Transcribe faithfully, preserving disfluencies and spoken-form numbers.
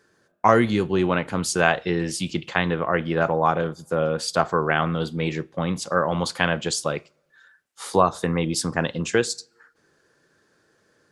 arguably, when it comes to that, is you could kind of argue that a lot of the stuff around those major points are almost kind of just like fluff and maybe some kind of interest.